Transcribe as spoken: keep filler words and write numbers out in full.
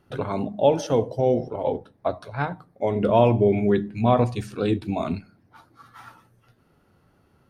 Caterham also co-wrote a track on the album with Marty Friedman.